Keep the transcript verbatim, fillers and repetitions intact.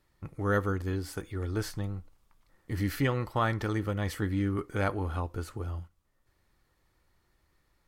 wherever it is that you are listening. If you feel inclined to leave a nice review, that will help as well.